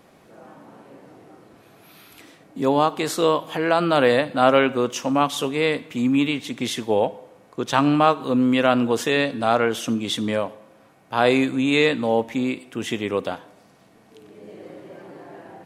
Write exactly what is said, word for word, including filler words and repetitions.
여호와께서 환난 날에 나를 그 초막 속에 비밀히 지키시고 그 장막 은밀한 곳에 나를 숨기시며 바위 위에 높이 두시리로다.